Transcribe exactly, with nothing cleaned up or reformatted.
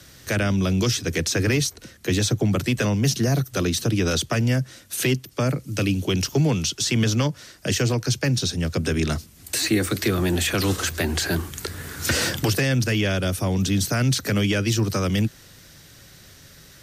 que ara amb l'angoixa d'aquest segrest, que ja s'ha convertit en el més llarg de la història d'Espanya, fet per delinqüents comuns. Si més no, això és el que es pensa, senyor Capdevila. Sí, efectivament, això és el que es pensa. Vostè ens deia ara fa uns instants que no hi ha dissortadament